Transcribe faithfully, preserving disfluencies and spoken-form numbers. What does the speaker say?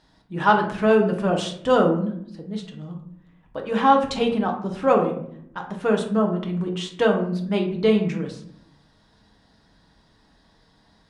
You haven't thrown the first stone, said Mister Lark, but you have taken up the throwing at the first moment in which stones may be dangerous.